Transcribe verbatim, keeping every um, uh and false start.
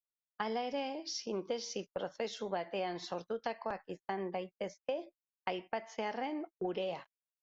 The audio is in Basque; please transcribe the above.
Hala ere, sintesi-prozesu batean sortutakoak izan daitezke, aipatzearren urea.